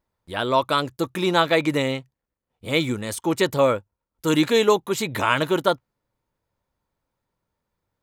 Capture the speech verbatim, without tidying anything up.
ह्या लोकांक तकली ना काय कितें? हें युनेस्कोचें थळ, तरीकय लोक कशी घाण करतात.